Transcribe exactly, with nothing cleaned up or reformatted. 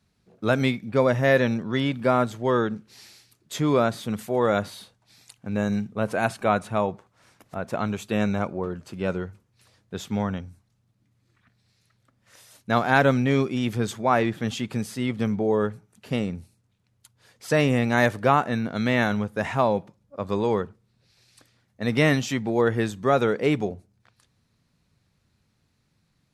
Let me go ahead and read God's word to us and for us, and then let's ask God's help uh, to understand that word together this morning. Now Adam knew Eve his wife, and she conceived and bore Cain, saying, I have gotten a man with the help of the Lord. And again she bore his brother Abel.